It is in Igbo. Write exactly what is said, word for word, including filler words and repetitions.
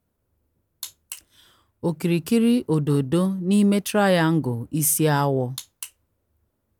Okirikiri ododo n'ime triangul isi awọ.